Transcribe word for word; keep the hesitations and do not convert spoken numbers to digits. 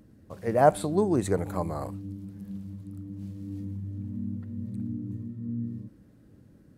It absolutely is going to come out.